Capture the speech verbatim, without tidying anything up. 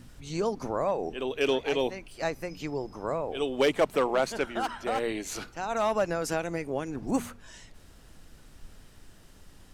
You'll grow. It'll, it'll, I, it'll. I think, I think you will grow. It'll wake up the rest of your days. Todd Alba knows how to make one woof.